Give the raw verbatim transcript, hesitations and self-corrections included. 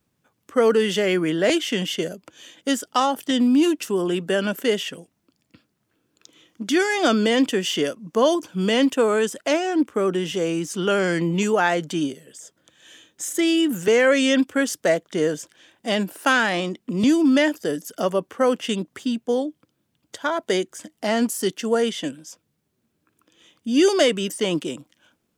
Protege relationship is often mutually beneficial. During a mentorship, both mentors and proteges learn new ideas, see varying perspectives, and find new methods of approaching people, topics, and situations. You may be thinking,